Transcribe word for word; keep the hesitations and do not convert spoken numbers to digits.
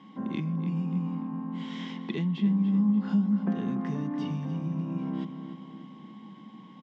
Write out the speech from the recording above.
与你变成永恒的个体。